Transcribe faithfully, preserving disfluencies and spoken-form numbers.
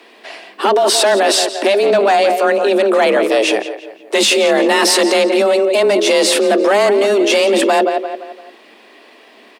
Hubble's service paving the way for an even greater vision. This year, NASA debuting images from the brand new James Webb